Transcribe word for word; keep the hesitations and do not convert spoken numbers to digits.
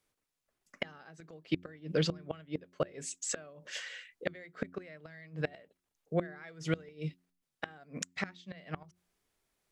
Uh, as a goalkeeper, you, there's only one of you that plays. So yeah, very quickly I learned that where I was really um, passionate and also